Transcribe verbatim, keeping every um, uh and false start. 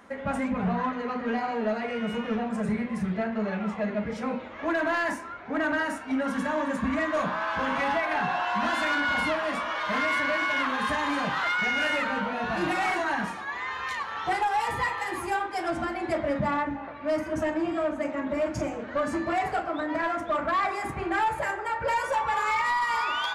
Pasen por favor del otro lado de la valla y nosotros vamos a seguir disfrutando de la música de Capri Show. Una más, una más y nos estamos despidiendo porque llega más agrupaciones en este veinte aniversario de Radio Calpulalpan. Y vean, bueno, esa canción que nos van a interpretar nuestros amigos de Campeche, por supuesto comandados por Ray Espinosa. Un aplauso para él.